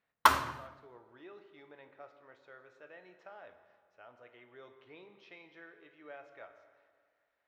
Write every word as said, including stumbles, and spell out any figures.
Talk to a real human in customer service at any time. Sounds like a real game changer if you ask us.